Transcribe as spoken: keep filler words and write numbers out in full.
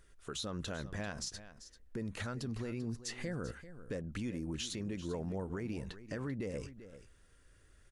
for some time past, been contemplating with terror that beauty which seemed to grow more radiant every day.